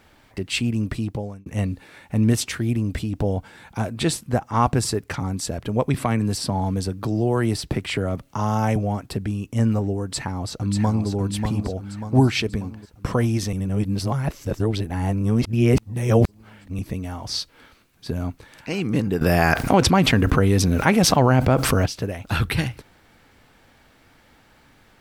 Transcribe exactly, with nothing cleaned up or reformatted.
to cheating people and and, and mistreating people, uh, just the opposite concept. And what we find in this psalm is a glorious picture of, I want to be in the Lord's house, among house, the Lord's among, people, among, worshiping, among, praising, and anything else. So, amen to that. Oh, it's my turn to pray, isn't it? I guess I'll wrap up for us today. Okay.